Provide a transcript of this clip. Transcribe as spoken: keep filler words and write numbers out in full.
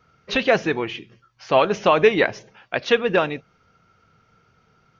چه کسی باشید؟ سوال ساده ای است و چه بدانید